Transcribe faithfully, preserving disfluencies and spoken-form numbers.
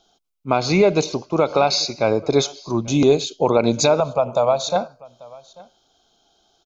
Masia d'estructura clàssica de tres crugies organitzada en planta baixa,